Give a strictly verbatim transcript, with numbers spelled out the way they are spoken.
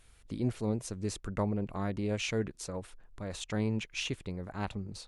The influence of this predominant idea showed itself by a strange shifting of atoms.